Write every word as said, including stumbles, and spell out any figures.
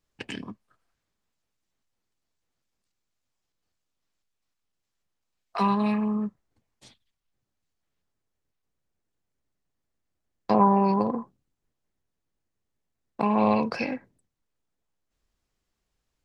哦哦哦，OK。